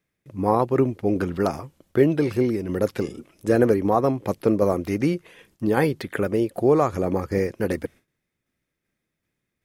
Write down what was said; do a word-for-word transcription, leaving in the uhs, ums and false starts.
மாபெரும் பொங்கல் விழா பெண்டல்கள் என்னும் இடத்தில் ஜனவரி மாதம் பத்தொன்பதாம் தேதி ஞாயிற்றுக்கிழமை கோலாகலமாக நடைபெறும்.